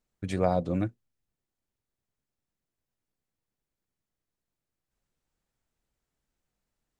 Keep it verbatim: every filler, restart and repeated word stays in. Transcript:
de lado, né?